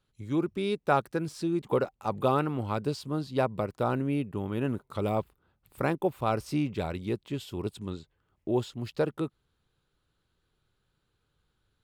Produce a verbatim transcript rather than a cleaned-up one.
یورپی طاقتن سۭتۍ گۄڈٕ افغان معاہدس منٛز یا برطانوی ڈومینین خٕلاف فرانکو فارسی جارحیت چہِ صورژ منٛز اوس مشترکہٕ